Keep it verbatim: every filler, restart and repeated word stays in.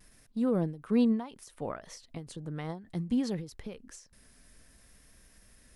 "You are in the Green Knight's forest," answered the man, "and these are his pigs."